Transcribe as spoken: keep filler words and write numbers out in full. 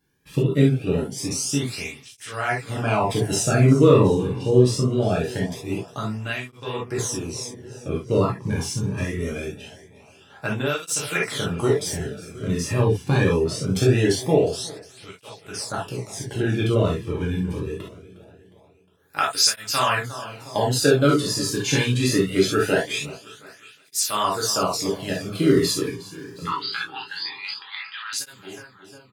Full influence is seeking to drag him out of the sane world of wholesome life into the unnameable abysses of blackness and alienage. A nervous affliction grips him, and his health fails until he is forced to adopt the static, secluded life of an invalid. At the same time, Olmsted notices the changes in his reflection. His father starts looking at him curiously, and Olmsted wonders if he's beginning to resemble